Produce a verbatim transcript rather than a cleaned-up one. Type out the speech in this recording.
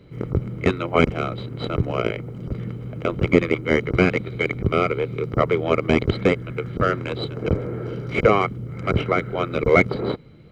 in the White House in some way. I don't think anything very dramatic is going to come out of it. He'll probably want to make a statement of firmness and of shock, much like one that Alexis